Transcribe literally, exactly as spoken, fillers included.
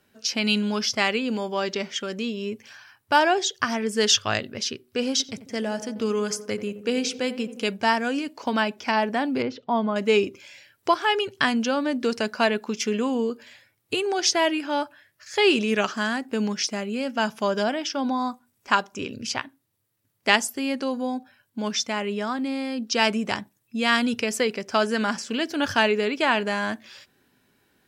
چنین مشتری مواجه شدید براش ارزش قائل بشید، بهش اطلاعات درست بدید، بهش بگید که برای کمک کردن بهش آماده اید. با همین انجام دوتا کار کوچولو این مشتری ها خیلی راحت به مشتری وفادار شما تبدیل میشن. دسته دوم مشتریان جدیدن، یعنی کسایی که تازه محصولتون رو خریداری کردن